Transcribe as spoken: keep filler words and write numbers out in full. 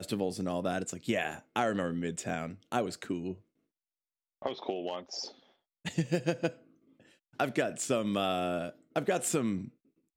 festivals and all that. It's like, yeah, I remember Midtown. I was cool. I was cool once. I've got some, uh, I've got some